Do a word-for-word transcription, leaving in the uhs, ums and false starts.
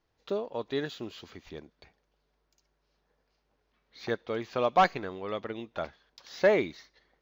o tienes un suficiente. Si actualizo la página me vuelve a preguntar seis